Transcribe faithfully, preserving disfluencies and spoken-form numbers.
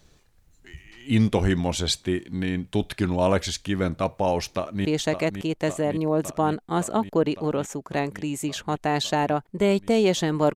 intohimoisesti niin tutkinut Alexis Kiven tapausta. Lépéseket kétezer-nyolcban az akkori orosz-ukrán krízis hatására, de egy teljesen